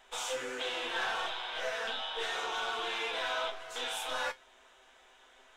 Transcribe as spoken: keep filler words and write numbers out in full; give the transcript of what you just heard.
Shooting out and billowing out just like